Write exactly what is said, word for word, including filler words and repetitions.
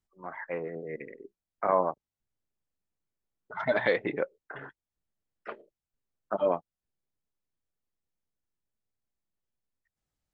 راح اه آه. ايوه. اه